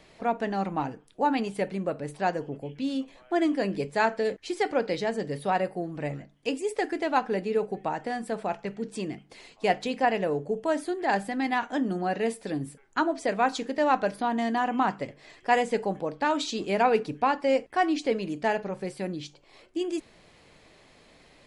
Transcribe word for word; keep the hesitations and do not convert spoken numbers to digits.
aproape normal. Oamenii se plimbă pe stradă cu copiii, mănâncă înghețată și se protejează de soare cu umbrele. Există câteva clădiri ocupate, însă foarte puține, iar cei care le ocupă sunt de asemenea în număr restrâns. Am observat și câteva persoane înarmate, care se comportau și erau echipate ca niște militari profesioniști. Din